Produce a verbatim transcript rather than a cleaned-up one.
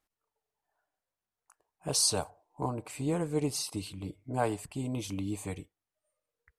Ass-a, ur nekfi ara abrid s tikli, mi ɣ-yefka inijjel yifri.